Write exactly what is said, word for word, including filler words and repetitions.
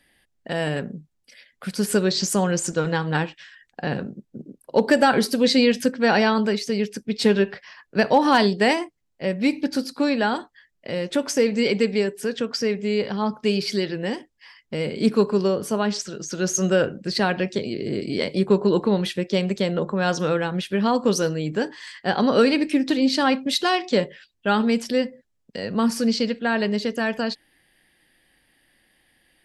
e, Kurtuluş Savaşı sonrası dönemler. E, o kadar üstü başı yırtık ve ayağında işte yırtık bir çarık ve o halde e, büyük bir tutkuyla e, çok sevdiği edebiyatı, çok sevdiği halk deyişlerini, e, ilkokulu savaş sırasında dışarıda e, ilkokul okumamış ve kendi kendine okuma yazma öğrenmiş bir halk ozanıydı. E, ama öyle bir kültür inşa etmişler ki rahmetli e, Mahsuni Şeriflerle Neşet Ertaş